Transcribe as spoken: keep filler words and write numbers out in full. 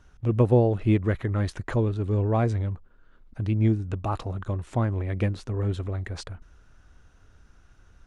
But above all, he had recognised the colours of Earl Risingham, and he knew that the battle had gone finally against the Rose of Lancaster.